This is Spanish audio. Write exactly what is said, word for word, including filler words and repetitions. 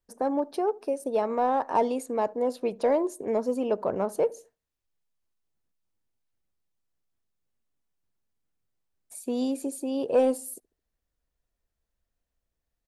gusta mucho que se llama Alice Madness Returns. No sé si lo conoces. Sí, sí, sí, es